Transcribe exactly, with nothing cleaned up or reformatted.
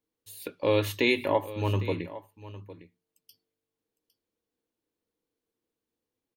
S- a state of monopoly.